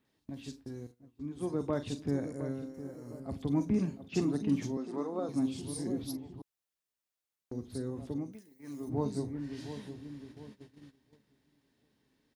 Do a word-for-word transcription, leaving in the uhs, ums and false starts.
Значить, внизу ви бачите автомобіль. Чим закінчувалась ворова? Значить, цей автомобіль він вивозив